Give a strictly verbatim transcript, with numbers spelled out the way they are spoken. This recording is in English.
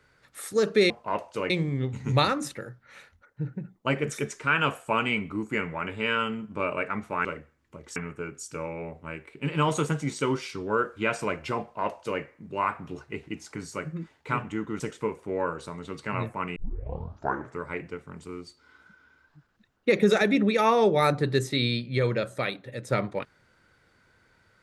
flipping up to like monster. Like it's it's kind of funny and goofy on one hand, but like I'm fine like like sitting with it still. Like and, and also since he's so short, he has to like jump up to like block blades because like Count Dooku's six foot four or something, so it's kind of yeah. funny with their height differences. Yeah, because I mean we all wanted to see Yoda fight at some point.